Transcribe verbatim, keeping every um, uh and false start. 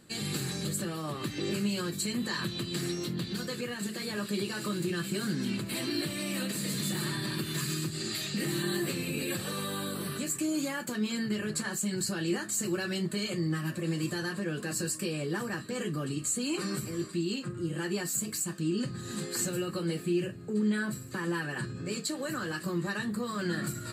Nuestro eme ochenta. No te pierdas detalle a lo que llega a continuación. eme ochenta Radio. Y es que ella también derrocha sensualidad, seguramente nada premeditada, pero el caso es que Laura Pergolizzi, L P, irradia sex appeal solo con decir una palabra. De hecho, bueno, la comparan con